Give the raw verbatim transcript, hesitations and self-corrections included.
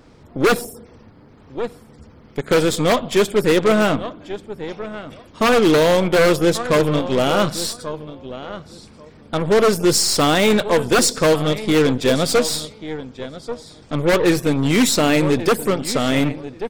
With, with, because it's not just with Abraham. Not just with Abraham. How long does this covenant last? This covenant last? And what is the sign of this covenant here in Genesis? And what is the new sign, the different sign